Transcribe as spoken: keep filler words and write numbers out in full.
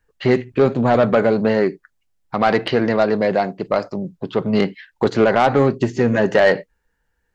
खेत क्यों तुम्हारा बगल में है? हमारे खेलने वाले मैदान के पास तुम कुछ अपनी कुछ लगा दो जिससे न जाए।